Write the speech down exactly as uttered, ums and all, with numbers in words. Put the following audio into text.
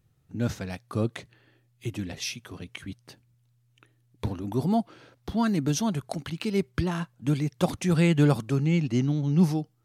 neuf à la coque et de la chicorée cuite. Pour le gourmand, point n'est besoin de compliquer les plats, de les torturer, de leur donner des noms nouveaux.